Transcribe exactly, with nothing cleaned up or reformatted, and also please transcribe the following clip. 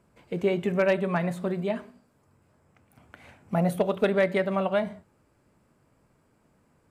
এতিয়া এইটোৰ পৰা এইটো মাইনাস কৰি দিয়া মাইনাস তো কত কৰিবা এতিয়া তোমালোকে